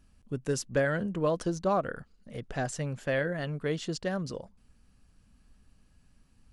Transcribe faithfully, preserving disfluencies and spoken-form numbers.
With this baron dwelt his daughter, a passing fair and gracious damsel.